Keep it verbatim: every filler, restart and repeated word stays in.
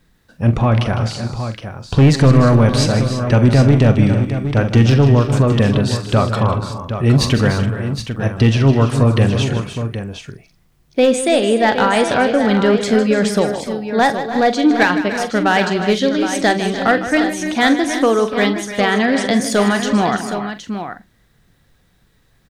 and podcasts. And podcasts. Please go to our website, w w w dot digital workflow dentist dot com, and Instagram at Digital Workflow Dentistry. They say that eyes are the window to your soul. Let Legend Graphics provide you visually stunning art prints, canvas photo prints, banners, and so much more.